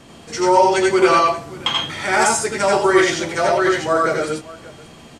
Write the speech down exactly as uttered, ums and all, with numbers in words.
Draw liquid up, pass the calibration, the calibration markup is